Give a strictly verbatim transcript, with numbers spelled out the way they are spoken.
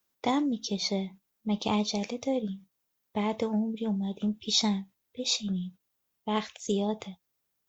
دم میکشه. مگه عجله داریم؟ بعد عمری اومدیم پیشم. بشینیم. وقت زیاده.